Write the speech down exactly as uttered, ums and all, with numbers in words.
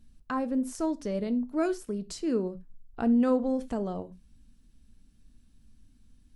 I've insulted, and grossly too, a noble fellow.